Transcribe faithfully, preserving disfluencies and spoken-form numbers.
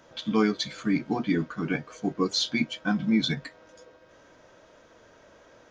Loyalty-free audio codec for both speech and music.